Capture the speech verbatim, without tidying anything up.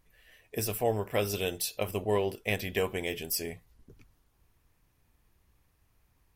is a former president of the World Anti-Doping Agency.